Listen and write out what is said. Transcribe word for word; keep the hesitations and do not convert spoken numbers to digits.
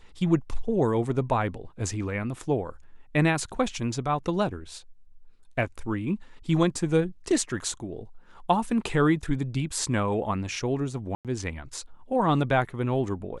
He would pore over the Bible as he lay on the floor and ask questions about the letters. At three, he went to the district school, often carried through the deep snow on the shoulders of one of his aunts or on the back of an older boy.